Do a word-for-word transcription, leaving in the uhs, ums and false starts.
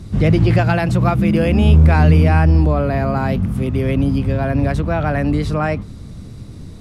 Jadi jika kalian suka video ini, kalian boleh like video ini. Jika kalian gak suka, kalian dislike.